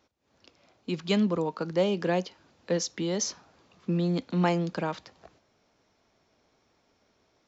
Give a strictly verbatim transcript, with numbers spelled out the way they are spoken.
евген бро когда играть в спс в minecraft